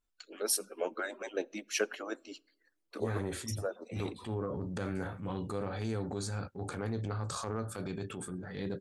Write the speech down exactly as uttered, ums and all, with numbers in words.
الناس اللي موجودين منك دي بشكل ودي تقول له يعني في مثلا ايه. دكتورة قدامنا مأجرة هي وجوزها وكمان ابنها اتخرج فجابته في العيادة